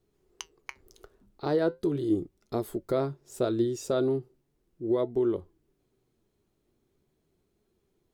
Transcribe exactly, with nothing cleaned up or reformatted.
Ayatuli afuka sali sanu wabulo.